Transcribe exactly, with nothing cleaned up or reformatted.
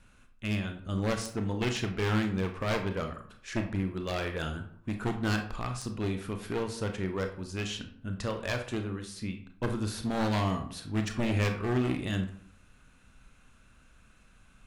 and unless the militia bearing their private arms should be relied on, we could not possibly fulfill such a requisition until after the receipt of the small arms which we had early and